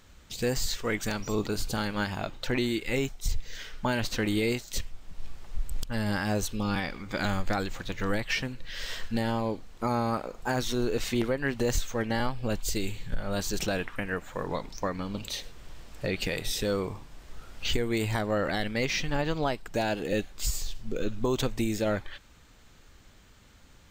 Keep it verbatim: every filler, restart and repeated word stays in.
this. For example, this time I have thirty-eight minus thirty-eight uh, as my uh, value for the direction. Now uh, as uh, if we render this for now, let's see, uh, let's just let it render for one for a moment. Okay, so here we have our animation. I don't like that it's both of these are